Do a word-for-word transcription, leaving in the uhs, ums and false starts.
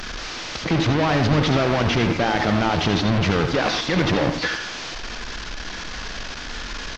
It's why, as much as I want Jake back, I'm not just knee-jerk. Yes, give it to him.